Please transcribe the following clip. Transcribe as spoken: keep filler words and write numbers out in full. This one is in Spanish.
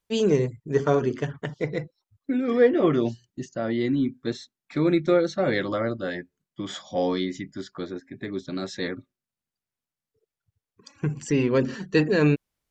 Vine de fábrica. Pero bueno, bro, está bien y pues qué bonito saber la verdad de tus hobbies y tus cosas que te gustan hacer. Sí, bueno, te- em,